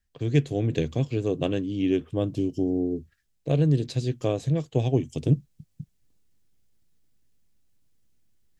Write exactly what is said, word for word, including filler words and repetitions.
그게 도움이 될까? 그래서 나는 이 일을 그만두고 다른 일을 찾을까 생각도 하고 있거든.